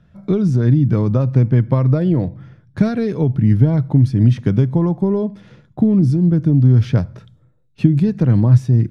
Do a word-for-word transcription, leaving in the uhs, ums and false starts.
îl zări deodată pe Pardaion, care o privea cum se mișcă de colo-colo cu un zâmbet înduioșat. Huguet rămase